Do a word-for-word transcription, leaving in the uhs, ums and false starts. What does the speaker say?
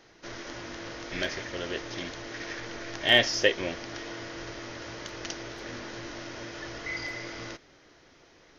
Unless I feel a bit too... Eh, c'est bon.